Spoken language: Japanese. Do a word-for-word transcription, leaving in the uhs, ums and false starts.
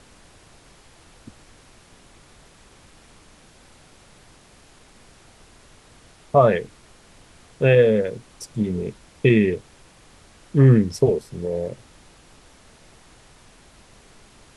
はい。ええ、月に。ええ、うん、そうですね。